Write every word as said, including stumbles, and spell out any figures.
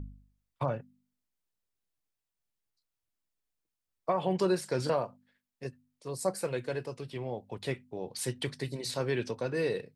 はい。あ、本当ですか。じゃあ、えっと、サクさんが行かれた時も、こう結構積極的に喋るとかで、